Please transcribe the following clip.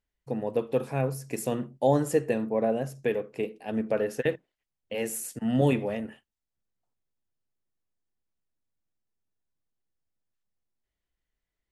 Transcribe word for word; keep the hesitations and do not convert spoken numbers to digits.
como Doctor House, que son once temporadas, pero que a mi parecer es muy buena.